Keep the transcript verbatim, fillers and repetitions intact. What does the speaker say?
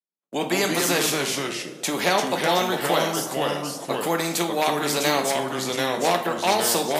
will be in position to help upon request, according to Walker's announcement. Walker also